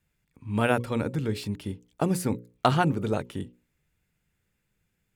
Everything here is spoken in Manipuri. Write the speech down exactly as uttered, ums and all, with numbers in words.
ꯃꯥꯔꯥꯊꯣꯟ ꯑꯗꯨ ꯂꯣꯏꯁꯤꯟꯈꯤ ꯑꯃꯁꯨꯡ ꯑꯍꯥꯟꯕꯗ ꯂꯥꯛꯈꯤ꯫